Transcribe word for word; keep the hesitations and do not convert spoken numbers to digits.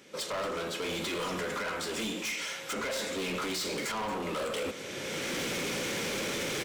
experiments where you do one hundred grams of each, progressively increasing the carbon loading.